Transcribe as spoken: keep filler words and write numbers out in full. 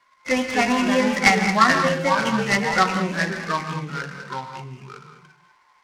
three Canadians and one British immigrant from England.